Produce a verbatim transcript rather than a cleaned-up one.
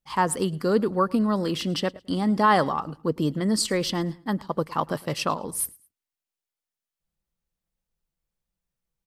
has a good working relationship and dialogue with the administration and public health officials.